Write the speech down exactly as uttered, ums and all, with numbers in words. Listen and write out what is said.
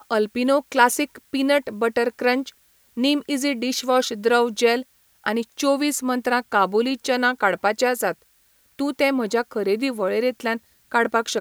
Alpino classic peanut butter crunch, निमईझी dishwash द्रव gel आनी चोवीस मंत्रा काबुली चना काडपाचे आसात, तूं ते म्हज्या खरेदी वळेरेंतल्यान काडपाक शकता?